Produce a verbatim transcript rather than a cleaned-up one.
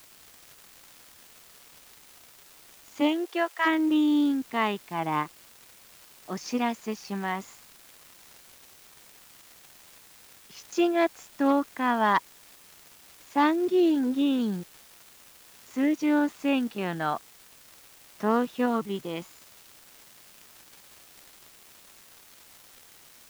選挙管理委員会からお知らせします。しちがつとおかは参議院議員通常選挙の投票日です。